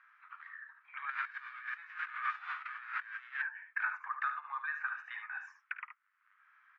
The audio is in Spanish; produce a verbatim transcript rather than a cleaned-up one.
Transportando muebles a las tiendas.